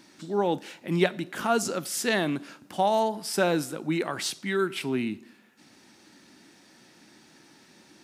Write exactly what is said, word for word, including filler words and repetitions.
world. And yet because of sin, Paul says that we are spiritually